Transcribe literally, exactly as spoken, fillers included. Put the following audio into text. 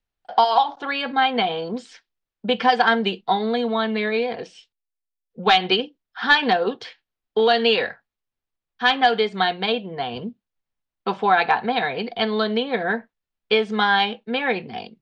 all three of my names because I'm the only one there is. Wendy, High Note, Lanier. High Note is my maiden name before I got married, and Lanier is my married name.